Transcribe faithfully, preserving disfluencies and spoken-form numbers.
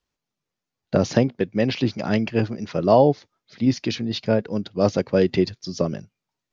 Das hängt mit menschlichen Eingriffen in Verlauf, Fließgeschwindigkeit und Wasserqualität zusammen.